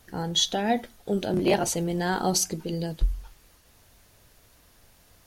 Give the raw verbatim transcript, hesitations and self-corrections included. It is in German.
Anstalt und am Lehrerseminar ausgebildet.